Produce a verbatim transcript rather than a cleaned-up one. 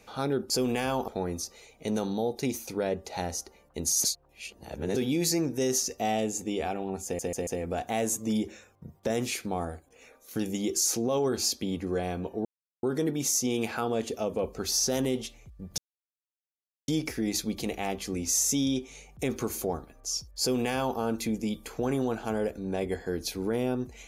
one hundred. So now points in the multi-thread test in seven. So using this as the, I don't want to say, say, say, say, but as the benchmark for the slower speed RAM, we're going to be seeing how much of a percentage decrease we can actually see in performance. So now onto the twenty-one hundred megahertz RAM.